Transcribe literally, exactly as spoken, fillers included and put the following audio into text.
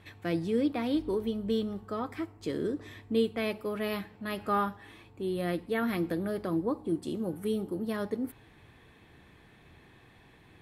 và dưới đáy của viên pin có khắc chữ Nitecora Nico. Thì uh, giao hàng tận nơi toàn quốc, dù chỉ một viên cũng giao tính